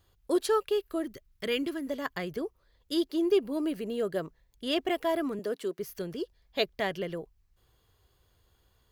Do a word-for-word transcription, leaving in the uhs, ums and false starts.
Uchoke curd రెండువందల ఐదు ఈ కింది భూమి వినియోగం ఏ ప్రకారం ఉందో చూపిస్తుంది హెక్టార్లలో.